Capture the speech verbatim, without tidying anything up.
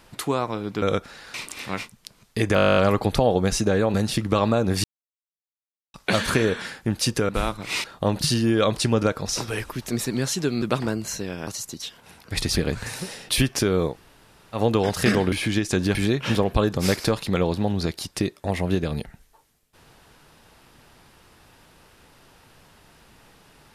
comptoir de... Euh, voilà. Et derrière le comptoir, on remercie d'ailleurs magnifique barman après une petite euh, bar, un petit un petit mois de vacances. Oh bah écoute, mais c'est, merci de, de barman, c'est euh, artistique. Bah, je t'espérais. Ensuite, euh, avant de rentrer dans le sujet, c'est-à-dire le sujet, nous allons parler d'un acteur qui malheureusement nous a quittés en janvier dernier.